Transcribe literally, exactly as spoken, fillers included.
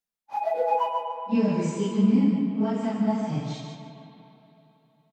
You have received a new WhatsApp message.